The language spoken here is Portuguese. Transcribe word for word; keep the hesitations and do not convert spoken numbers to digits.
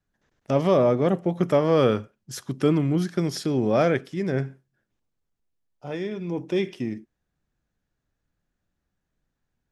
Tava, agora há pouco eu tava escutando música no celular aqui, né? Aí eu notei que,